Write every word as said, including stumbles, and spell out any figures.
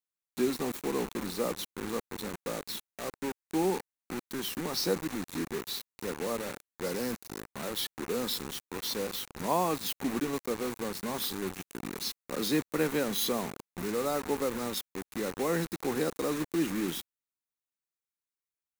vocês não foram autorizados pelos aposentados. Adotou uma série de medidas que agora garantem maior segurança nos processos. Nós descobrimos através das nossas auditorias. Fazer prevenção, melhorar a governança, porque agora a gente correr atrás do prejuízo.